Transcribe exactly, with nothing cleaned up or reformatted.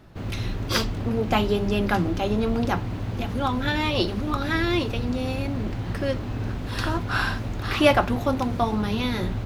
มึงใจเย็นๆก่อนมึงใจเย็นๆมึงอย่าอย่าเพิ่งร้องไห้อย่าเพิ่งร้องไห้ใจเย็นๆคือก็เคลียร์กับทุกคนตรงๆไหมอ่ะ